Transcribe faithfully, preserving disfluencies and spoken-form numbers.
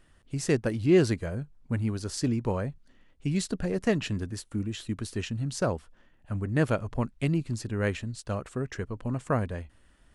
He said that years ago, when he was a silly boy, he used to pay attention to this foolish superstition himself, and would never upon any consideration start for a trip upon a Friday.